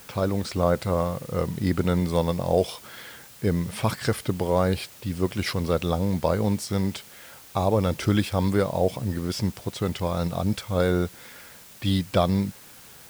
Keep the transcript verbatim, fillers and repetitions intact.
Abteilungsleiter-Ebenen, sondern auch im Fachkräftebereich, die wirklich schon seit langem bei uns sind. Aber natürlich haben wir auch einen gewissen prozentualen Anteil, die dann